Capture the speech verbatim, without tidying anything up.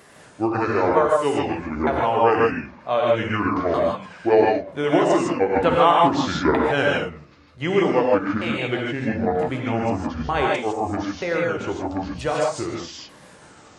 We're going to have our fill if we haven't already uh, in the year to come. Well, there was a democracy of ten. You would elect the king, and the king would want to be known for his might, or for his fairness, or for his justice.